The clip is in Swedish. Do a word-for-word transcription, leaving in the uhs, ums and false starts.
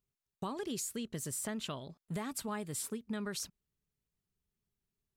Quality sleep is essential. That's why the Sleep Number